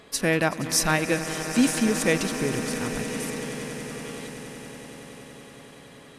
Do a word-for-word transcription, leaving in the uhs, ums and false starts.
Felder und zeige, wie vielfältig Bildungsarbeit ist.